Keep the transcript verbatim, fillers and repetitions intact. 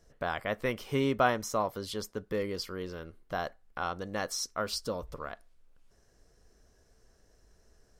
back. I think he by himself is just the biggest reason that uh, the Nets are still a threat.